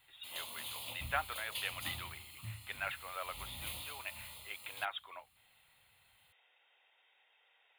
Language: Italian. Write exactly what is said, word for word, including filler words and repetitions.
Signor Questore, intanto noi abbiamo dei doveri che nascono dalla Costituzione e che nascono